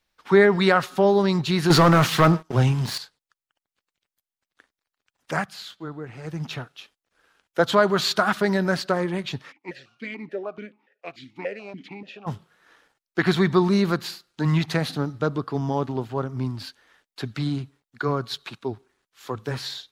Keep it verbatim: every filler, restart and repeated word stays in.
where we are following Jesus on our front lines. That's where we're heading, church. That's why we're staffing in this direction. It's very deliberate. It's very intentional. Because we believe it's the New Testament biblical model of what it means to be God's people for this